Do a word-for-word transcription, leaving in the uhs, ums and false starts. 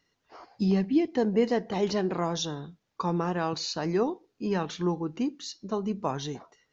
Hi havia també detalls en rosa, com ara el selló i els logotips del dipòsit.